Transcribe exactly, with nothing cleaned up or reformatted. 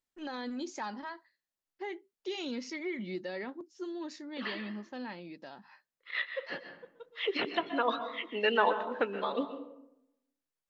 那你想它，它电影是日语的，然后字幕是瑞典语和芬兰语的。你大脑，你的脑子很忙。